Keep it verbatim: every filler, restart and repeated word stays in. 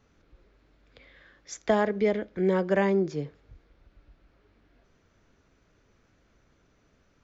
старбер на гранде